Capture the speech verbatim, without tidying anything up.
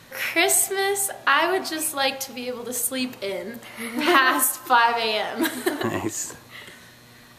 Christmas, I would just like to be able to sleep in past five A M Nice.